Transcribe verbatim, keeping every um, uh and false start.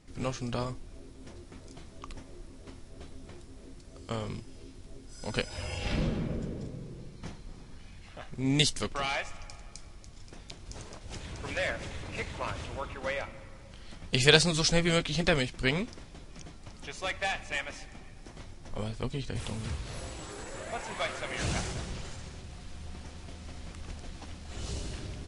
Bin auch schon da. Ähm. Okay. Nicht wirklich. Ich werde das nur so schnell wie möglich hinter mich bringen. Aber ist wirklich gleich dunkel.